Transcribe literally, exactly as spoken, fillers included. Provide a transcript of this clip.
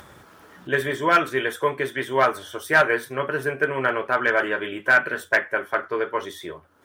Les visuals i les conques visuals associades no presenten una notable variabilitat respecte al factor de posició.